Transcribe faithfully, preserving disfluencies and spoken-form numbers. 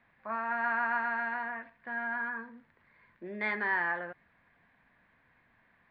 pártán, nem áll